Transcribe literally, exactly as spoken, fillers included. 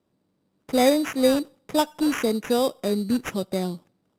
Clarence Lane, Clarke Quay Central and Beach Hotel.